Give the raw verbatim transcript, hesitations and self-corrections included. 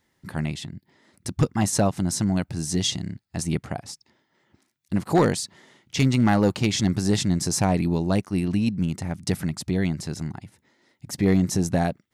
incarnation, to put myself in a similar position as the oppressed. And of course, changing my location and position in society will likely lead me to have different experiences in life, experiences that